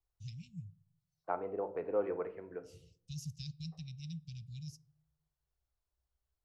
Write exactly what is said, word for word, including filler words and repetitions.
También tenemos petróleo, por ejemplo. Entonces te das cuenta que tienen para poder...